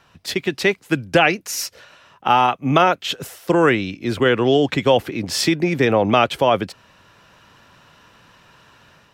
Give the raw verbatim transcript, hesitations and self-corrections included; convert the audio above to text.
Ticketek, the dates. Uh, March third is where it'll all kick off in Sydney. Then on March fifth, it's